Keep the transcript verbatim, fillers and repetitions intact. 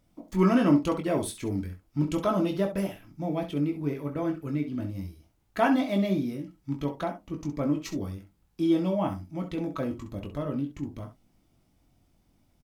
Thuolo neno mtok jaus chumbe. Mtokano ne jaber mowacho ni we odonj one gima nie iye. Kane en e iye, mtoka to tupa nochuoye. Iye nowang' motemo kayo tupa to paro ni tupa